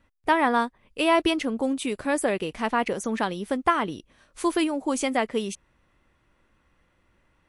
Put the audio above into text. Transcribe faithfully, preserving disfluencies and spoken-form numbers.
当然了 ，A I 编程工具 Cursor 给开发者送上了一份大礼，付费用户现在可以